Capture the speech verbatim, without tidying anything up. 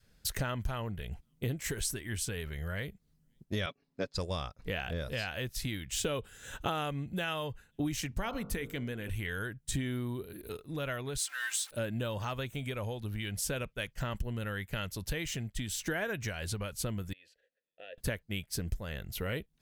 It's compounding interest that you're saving, right? Yeah, that's a lot. Yeah, yes. yeah, it's huge. So um, now we should probably take a minute here to let our listeners uh, know how they can get a hold of you and set up that complimentary consultation to strategize about some of these uh, techniques and plans, right?